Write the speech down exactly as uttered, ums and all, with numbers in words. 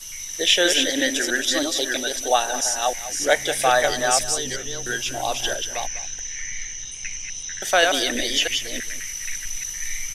This shows an image originally taken with glass, rectified and displayed the original object. Rectify the image.